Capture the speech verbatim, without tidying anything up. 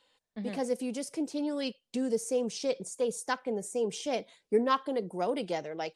Mm-hmm. Because if you just continually do the same shit and stay stuck in the same shit, you're not going to grow together. Like